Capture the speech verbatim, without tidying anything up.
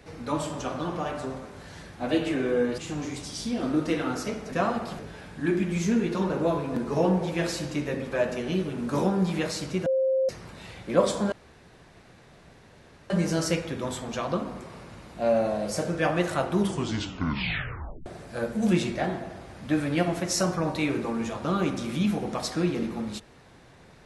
dans son jardin par exemple, avec euh, juste ici un hôtel à insectes. Qui, le but du jeu étant d'avoir une grande diversité d'habitats à atterrir, une grande diversité d'insectes. Et lorsqu'on a des insectes dans son jardin, euh, ça peut permettre à d'autres espèces euh, ou végétales de venir en fait s'implanter dans le jardin et d'y vivre parce qu'il y a les conditions